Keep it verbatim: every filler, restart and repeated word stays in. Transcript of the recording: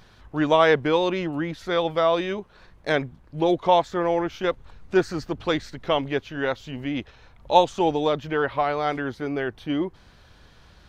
reliability, resale value, and low cost of ownership, this is the place to come get your S U V. Also, the legendary Highlander is in there too.